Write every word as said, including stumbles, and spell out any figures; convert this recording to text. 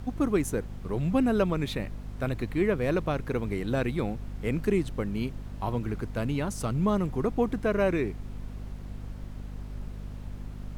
Supervisor ரொம்ப நல்ல மனுஷன். தனக்கு கீழ வேல பார்க்கறவங்க எல்லாரையும் என்கரேஜ் பண்ணி அவங்களுக்கு தனியா சன்மானம் கூட போட்டு தர்றாரு.